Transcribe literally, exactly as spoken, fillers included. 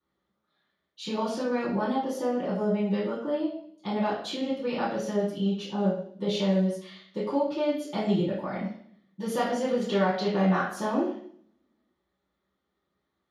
She also wrote one episode of Living Biblically and about two to three episodes each of the shows The Cool Kids and The Unicorn. This episode was directed by Matt Sohn.